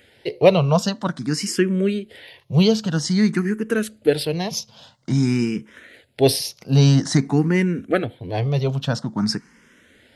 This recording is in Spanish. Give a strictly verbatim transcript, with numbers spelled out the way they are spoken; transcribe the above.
Eh, Bueno, no sé, porque yo sí soy muy, muy asquerosillo y yo veo que otras personas, eh, pues, le, se comen, bueno, a mí me dio mucho asco cuando se